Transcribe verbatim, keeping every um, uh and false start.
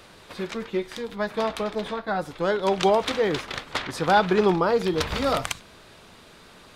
Não sei por que que você vai ter uma planta na sua casa. Então é o golpe deles. E você vai abrindo mais ele aqui, ó.